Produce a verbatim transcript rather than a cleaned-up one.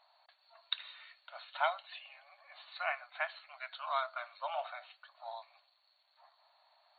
Das Tauziehen ist zu einem festen Ritual beim Sommerfest geworden.